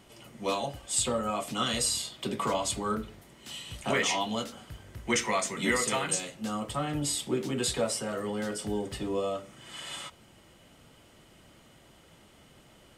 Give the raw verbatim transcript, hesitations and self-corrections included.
Well, started off nice. Did the crossword. Had Which? An omelet. Which crossword? New York Times? Today. No, Times, we, we discussed that earlier. It's a little too, uh...